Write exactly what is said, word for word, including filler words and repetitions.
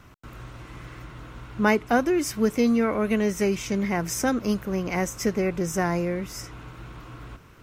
Might others within your organization have some inkling as to their desires?